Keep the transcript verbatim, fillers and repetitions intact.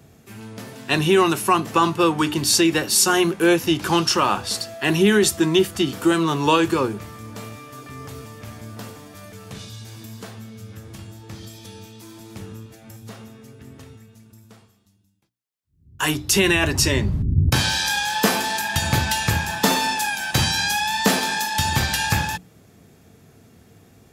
And here on the front bumper we can see that same earthy contrast. And here is the nifty Gremlin logo. A ten out of ten.